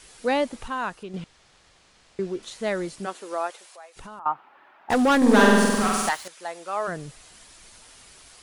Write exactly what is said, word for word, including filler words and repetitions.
round the park in which there is not a right-of-way path, and one runs across that of Llangorren.